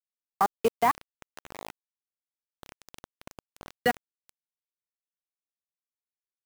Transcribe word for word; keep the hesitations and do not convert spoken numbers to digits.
that